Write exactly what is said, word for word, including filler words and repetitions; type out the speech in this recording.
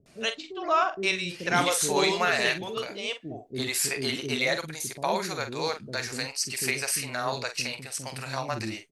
é titular. Ele entrava foi uma época. Tempo. Ele, ele, ele era o principal jogador da Juventus que fez a final da Champions contra o Real Madrid.